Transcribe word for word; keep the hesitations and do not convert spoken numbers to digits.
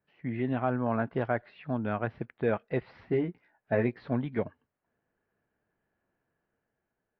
suit généralement l'interaction d'un récepteur Fc avec son ligand.